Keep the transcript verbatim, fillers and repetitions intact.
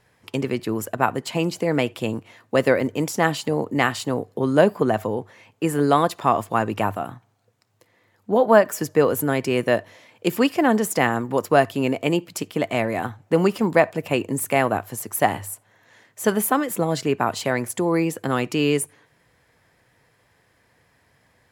individuals about the change they're making, whether at an international, national, or local level, is a large part of why we gather. What Works was built as an idea that if we can understand what's working in any particular area, then we can replicate and scale that for success. So the summit's largely about sharing stories and ideas,